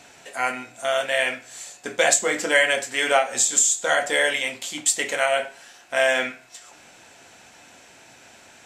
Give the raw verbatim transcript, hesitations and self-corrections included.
and and um, the best way to learn how to do that is just start early and keep sticking at it. Um,